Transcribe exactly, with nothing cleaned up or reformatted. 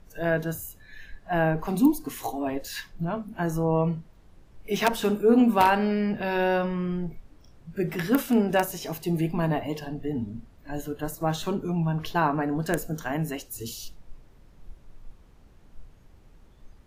äh, des äh, Konsums gefreut. Ne? Also ich habe schon irgendwann ähm, begriffen, dass ich auf dem Weg meiner Eltern bin. Also das war schon irgendwann klar. Meine Mutter ist mit dreiundsechzig